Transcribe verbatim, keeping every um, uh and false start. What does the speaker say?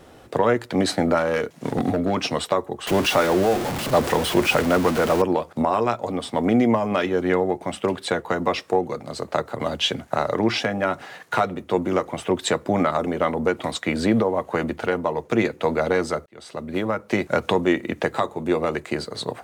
projekt. Mislim da je mogućnost takvog slučaja u ovom zapravo slučaju nebodera vrlo mala, odnosno minimalna, jer je ovo konstrukcija koja je baš pogodna za takav način a, rušenja. Kad bi to bila konstrukcija puna armirano-betonskih zidova koje bi trebalo prije toga rezati i oslabljivati, a, to bi itekako bio veliki izazov.